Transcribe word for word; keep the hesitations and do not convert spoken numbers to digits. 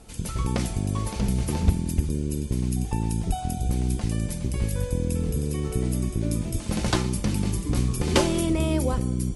Enewa